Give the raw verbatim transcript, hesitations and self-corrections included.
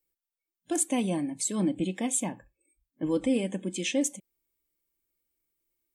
Постоянно все наперекосяк. Вот и это путешествие